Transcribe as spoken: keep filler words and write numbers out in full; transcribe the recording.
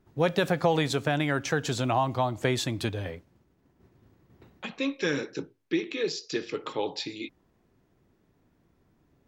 What difficulties, if any, are churches in Hong Kong facing today? I think the, the biggest difficulty